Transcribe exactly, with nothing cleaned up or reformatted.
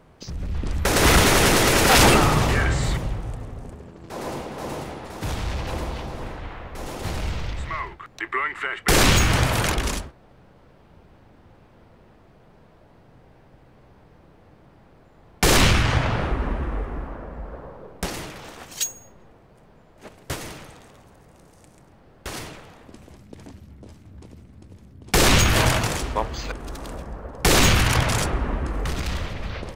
Yes. Smoke. Deploying flashbang. Bomb set.